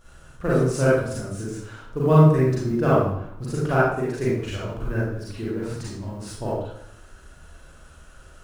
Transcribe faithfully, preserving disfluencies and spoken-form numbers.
present circumstances, the one thing to be done was to clap the extinguisher on Penelope's curiosity on the spot.